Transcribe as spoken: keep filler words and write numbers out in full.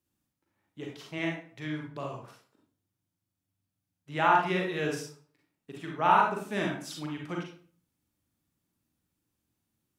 You can't do both. The idea is, if you ride the fence when you put